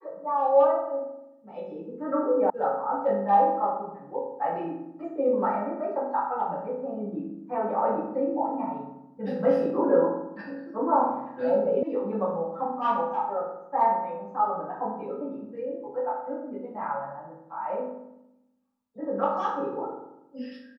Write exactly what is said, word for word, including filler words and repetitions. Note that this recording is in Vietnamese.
thích nhau á, mẹ chị thì cứ đúng giờ là mở kênh đấy coi phim Hàn Quốc, tại vì cái phim mà em biết mấy trăm tập đó là mình phải theo diễn theo dõi diễn tiến mỗi ngày thì mình mới hiểu được, đúng không? Thì em nghĩ ví dụ như mà một không coi một tập là sang một ngày hôm sau là mình đã không hiểu cái diễn tiến của cái tập trước nó như thế nào, là là mình phải, nói chung nó khó hiểu á.